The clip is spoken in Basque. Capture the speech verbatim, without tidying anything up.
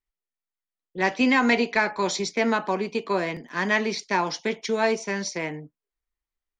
Latinoamerikako sistema politikoen analista ospetsua izan zen.